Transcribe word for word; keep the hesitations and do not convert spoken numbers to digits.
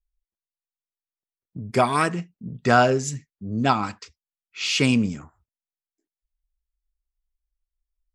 God does not shame you.